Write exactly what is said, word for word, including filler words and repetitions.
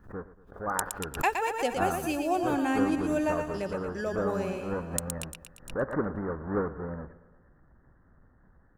Afate pasi wono na nyidola loboe. That's going to be a real advantage.